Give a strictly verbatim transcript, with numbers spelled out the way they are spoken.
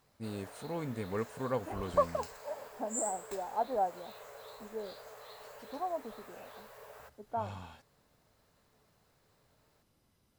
이 프로인데 뭘 프로라고 불러줘 있니? 아니야 아니야 아직 아니야. 이제 도가만 보시게요. 일단 아...